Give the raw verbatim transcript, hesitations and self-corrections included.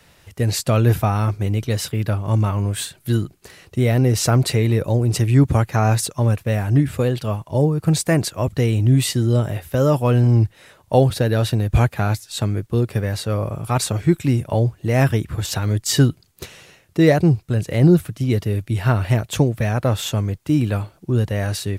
Den stolte far med Niklas Ritter og Magnus Hvid. Det er en samtale- og interviewpodcast om at være ny forældre og konstant opdage nye sider af faderrollen. Og så er det også en podcast, som både kan være så ret så hyggelig og lærerig på samme tid. Det er den blandt andet, fordi at vi har her to værter, som deler ud af deres